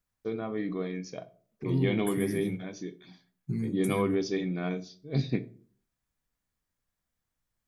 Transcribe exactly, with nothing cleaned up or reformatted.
Es una vergüenza que yo no Ok, volví a ese gimnasio, que yo no volví a entiendo. ese gimnasio.